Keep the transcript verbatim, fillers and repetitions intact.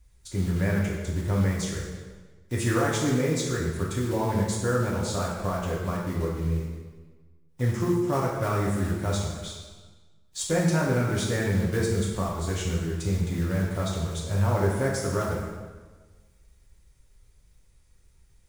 asking your manager to become mainstream. If you're actually mainstream for too long, an experimental side project might be what you need. Improve product value for your customers. Spend time in understanding the business proposition of your team to your end customers and how it affects the revenue.